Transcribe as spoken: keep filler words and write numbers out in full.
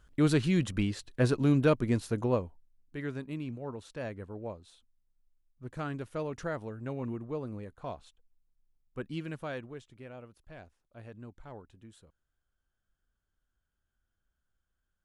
It was a huge beast as it loomed up against the glow, bigger than any mortal stag ever was. The kind of fellow traveler no one would willingly accost. But even if I had wished to get out of its path, I had no power to do so.